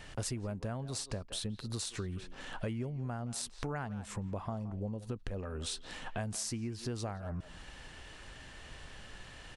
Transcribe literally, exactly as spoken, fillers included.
As he went down the steps into the street, a young man sprang from behind one of the pillars and seized his arm.